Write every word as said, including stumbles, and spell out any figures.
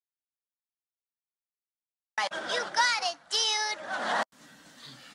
You got it, dude!